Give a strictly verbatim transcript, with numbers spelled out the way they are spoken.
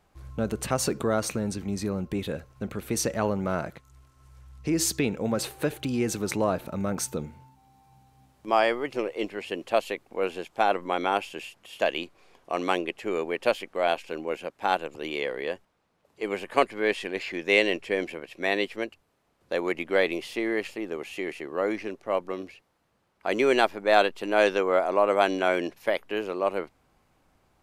know the tussock grasslands of New Zealand better than Professor Alan Mark. He has spent almost fifty years of his life amongst them. My original interest in tussock was as part of my master's study on Mangatua, where tussock grassland was a part of the area. It was a controversial issue then in terms of its management. They were degrading seriously, there were serious erosion problems. I knew enough about it to know there were a lot of unknown factors, a lot of